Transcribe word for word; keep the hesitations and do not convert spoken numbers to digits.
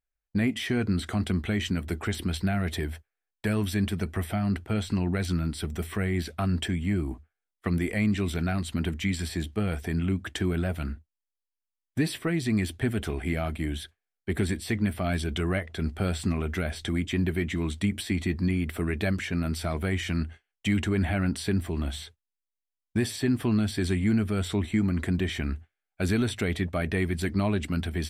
Nate Sheridan's contemplation of the Christmas narrative delves into the profound personal resonance of the phrase "unto you" from the angel's announcement of Jesus' birth in Luke two eleven. This phrasing is pivotal, he argues, because it signifies a direct and personal address to each individual's deep-seated need for redemption and salvation due to inherent sinfulness. This sinfulness is a universal human condition, as illustrated by David's acknowledgement of his